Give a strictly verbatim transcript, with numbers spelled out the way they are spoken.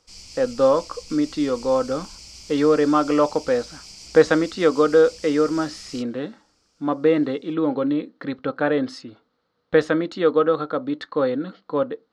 e dhok mitiyo godo e yore mag loko pesa. Pesa mitiyo godo e yor masinde ma bende iluongo ni cryptocurrency. Pesa mitiyo godo kaka Bitcoin kod